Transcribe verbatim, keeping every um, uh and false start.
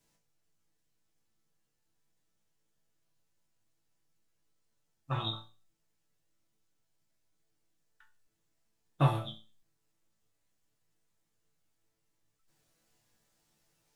啊啊